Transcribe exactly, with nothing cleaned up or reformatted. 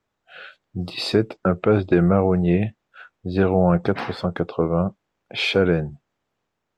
dix-sept impasse des Marronniers, zéro un, quatre cent quatre-vingts Chaleins